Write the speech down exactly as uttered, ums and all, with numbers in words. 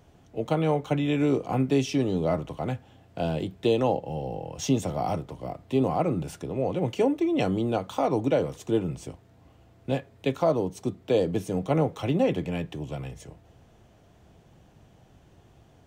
お金を借りれる安定収入があるとかね、一定の審査があるとかっていうのはあるんですけども、でも基本的にはみんなカードぐらいは作れるんですよ、ね、でカードを作って別にお金を借りないといけないってことじゃないんですよ。